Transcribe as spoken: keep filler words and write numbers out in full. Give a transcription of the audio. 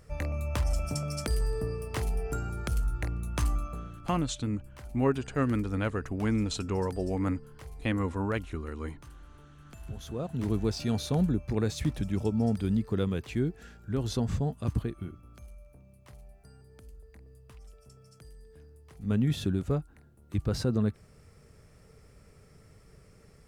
Coniston, more determined than ever to win this adorable woman, came over regularly. Bonsoir, nous revoici ensemble pour la suite du roman de Nicolas Mathieu, Leurs enfants après eux. Manu se leva et passa dans la...